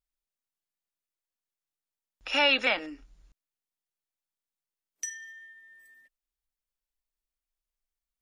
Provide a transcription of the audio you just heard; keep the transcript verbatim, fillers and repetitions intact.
cave in,